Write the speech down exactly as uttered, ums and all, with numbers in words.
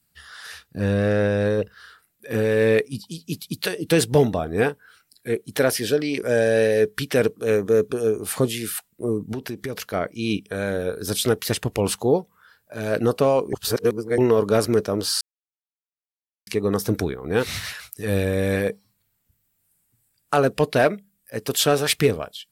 E, e, i, i, i, to, I to jest bomba, nie? I teraz jeżeli e, Peter e, e, wchodzi w buty Piotrka i e, zaczyna pisać po polsku, e, no to orgazmy tam z takiego następują, nie? E, ale potem to trzeba zaśpiewać.